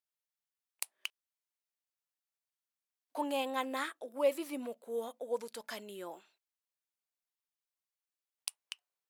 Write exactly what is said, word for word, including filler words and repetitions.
Kung'eng'ana gwĩ thithimũkwo gũthutũkanio.